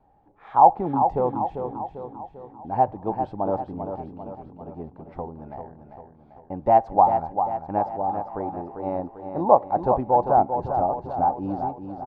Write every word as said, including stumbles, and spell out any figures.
How can we tell these stories? And I had to go through somebody else being gatekeeping, but again, controlling the narrative. And that's why, and that's why I'm afraid of it. And, and look, I tell people all the time, it's tough, it's not easy.